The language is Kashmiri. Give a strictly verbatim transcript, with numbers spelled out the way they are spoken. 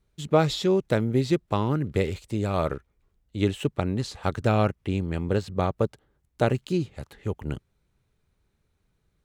تٔمس باسیوو تمہ وز پان بے اختیار ییٚلہ سُہ پننس حقدار ٹیم ممبرس باپت ترقی ہیتھ ہیوٚک نہٕ۔